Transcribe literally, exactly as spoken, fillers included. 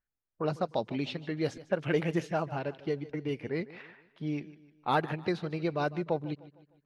थोड़ा सा पॉपुलेशन पे भी असर पड़ेगा, जैसे आप भारत की अभी तक देख रहे हैं कि आठ घंटे सोने के बाद भी पॉपुलेशन